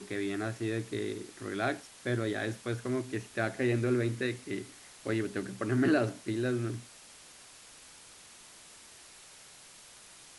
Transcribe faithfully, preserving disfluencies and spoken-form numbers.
que bien así de que relax, pero ya después como que se te va cayendo el veinte de que, oye, tengo que ponerme las pilas, ¿no?